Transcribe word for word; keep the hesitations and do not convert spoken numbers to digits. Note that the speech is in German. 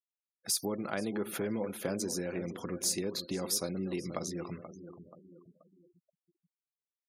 Es wurden einige Filme und Fernsehserien produziert, die auf seinem Leben basieren.